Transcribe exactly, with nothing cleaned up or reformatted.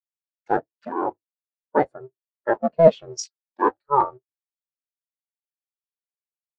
dot job dash applications dot com.